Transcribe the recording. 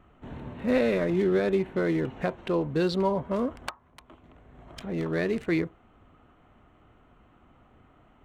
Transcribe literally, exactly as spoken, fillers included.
Hey, are you ready for your Pepto-Bismol, huh? Are you ready for your